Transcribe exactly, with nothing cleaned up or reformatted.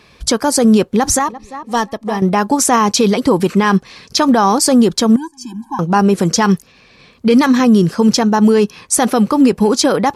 cho các doanh nghiệp lắp ráp và tập đoàn đa quốc gia trên lãnh thổ Việt Nam, trong đó doanh nghiệp trong nước chiếm khoảng ba mươi phần trăm. Đến năm hai nghìn không trăm ba mươi, sản phẩm công nghiệp hỗ trợ đáp